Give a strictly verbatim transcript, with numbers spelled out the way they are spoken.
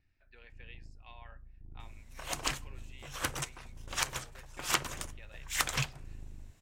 The referees are um, psychology.